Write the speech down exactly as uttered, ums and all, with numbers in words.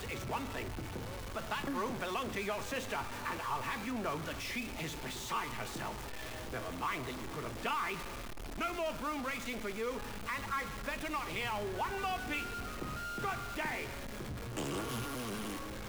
is one thing, but that room belonged to your sister, and I'll have you know that she is beside herself. Never mind that you could have died. No more broom racing for you, and I'd better not hear one more beat. Good day!